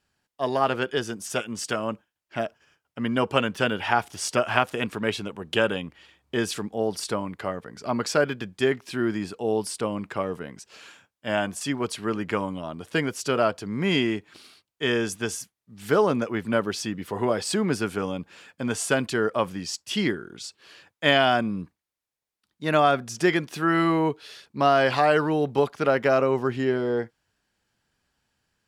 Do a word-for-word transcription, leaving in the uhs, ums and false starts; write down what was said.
a lot of it isn't set in stone. Ha- I mean, no pun intended. Half the stu- half the information that we're getting is from old stone carvings. I'm excited to dig through these old stone carvings and see what's really going on. The thing that stood out to me is this villain that we've never seen before, who I assume is a villain, in the center of these tiers. And, you know, I was digging through my Hyrule book that I got over here.